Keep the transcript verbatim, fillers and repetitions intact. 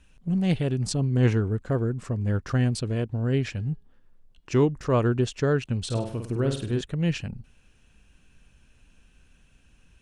When they had in some measure recovered from their trance of admiration, Job Trotter discharged himself of the rest of his commission.